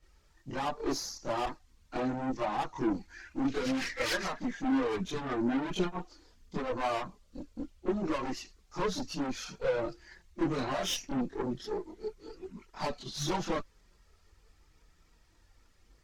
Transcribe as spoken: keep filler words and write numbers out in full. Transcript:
gab es da ein Vakuum. Und ein relativ neuer General Manager, der war unglaublich positiv äh, überrascht und, und äh, hat sofort